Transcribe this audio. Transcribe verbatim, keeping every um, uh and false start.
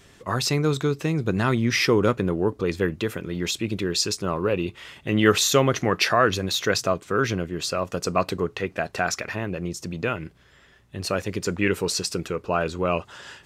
are saying those good things, but now you showed up in the workplace very differently. You're speaking to your assistant already, and you're so much more charged than a stressed out version of yourself that's about to go take that task at hand that needs to be done. And so I think it's a beautiful system to apply as well.